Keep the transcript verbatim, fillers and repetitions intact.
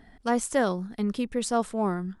Lie still and keep yourself warm.